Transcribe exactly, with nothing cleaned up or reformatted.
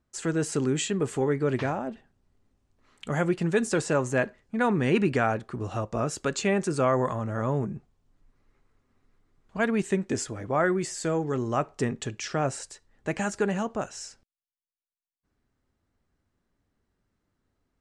for this solution before we go to God? Or have we convinced ourselves that, you know, maybe God will help us, but chances are we're on our own? Why do we think this way? Why are we so reluctant to trust that God's going to help us?